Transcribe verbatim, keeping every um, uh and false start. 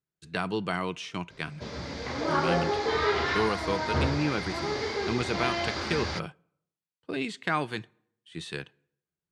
double-barreled shotgun. For a moment, Dora thought that he knew everything and was about to kill her. "Please, Calvin," she said.